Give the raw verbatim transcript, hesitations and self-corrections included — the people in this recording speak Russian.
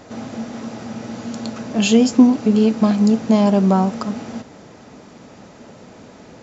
жизнь ви магнитная рыбалка